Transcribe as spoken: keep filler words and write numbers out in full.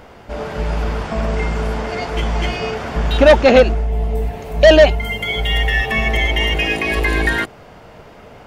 Creo que es él. Él es.